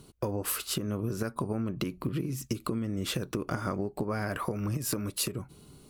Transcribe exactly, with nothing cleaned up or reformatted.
Obufuki nibuza kuba omu digurizi ikumi n'ishatu ahabw'okuba hariho omweyisa omu kiro.